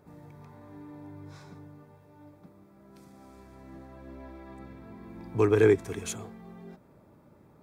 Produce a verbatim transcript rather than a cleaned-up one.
Volveré victorioso.